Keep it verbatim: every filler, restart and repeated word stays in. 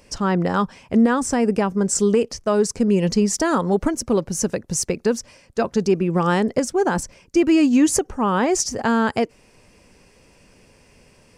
time now and now say the government's let those communities down. Well, Principal of Pacific Perspectives, Doctor Debbie Ryan, is with us. Debbie, are you surprised uh, at